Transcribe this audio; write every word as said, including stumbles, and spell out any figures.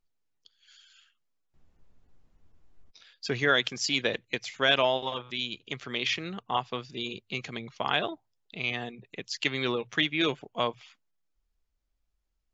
So here I can see that it's read all of the information off of the incoming file, and it's giving me a little preview of, of